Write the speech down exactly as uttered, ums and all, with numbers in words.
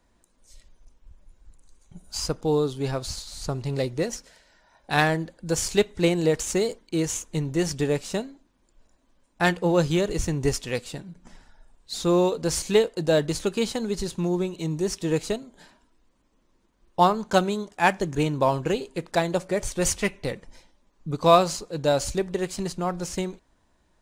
Suppose we have something like this, and the slip plane, let's say, is in this direction and over here is in this direction. So the slip, the dislocation which is moving in this direction, on coming at the grain boundary, it kind of gets restricted because the slip direction is not the same.